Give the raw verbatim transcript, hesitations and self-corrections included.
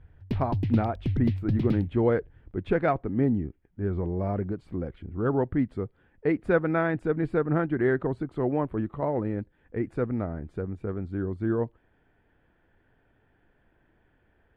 top-notch pizza. You're going to enjoy it. But check out the menu. There's a lot of good selections. Railroad Pizza, eight seven nine, seven seven zero zero, area code six oh one for your call in, eight seven nine, seven seven zero zero.